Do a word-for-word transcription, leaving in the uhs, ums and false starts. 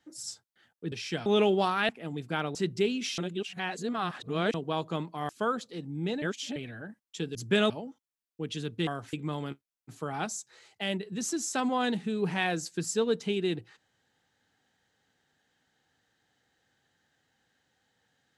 with the show a little while, and we've got a today's show has welcome our first administrator to this been a which is a big, big moment for us. And this is someone who has facilitated